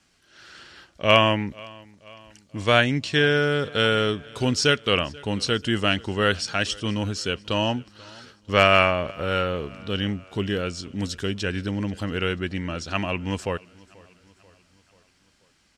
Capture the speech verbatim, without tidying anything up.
و اینکه کنسرت دارم، کنسرت توی ونکوور هشت و نه سپتامبر و داریم کلی از موزیکای جدیدمون رو میخوایم ارائه بدیم، از هم آلبوم فار